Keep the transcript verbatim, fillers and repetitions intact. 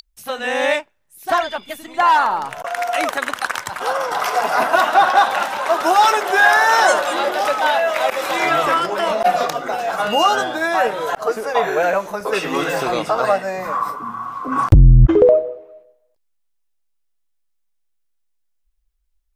시선을 사로잡겠습니다. 에이 잠깐만. 아, 뭐 하는데? 뭐 하는데? 컨셉이 뭐야 형 컨셉이? 잠깐만해.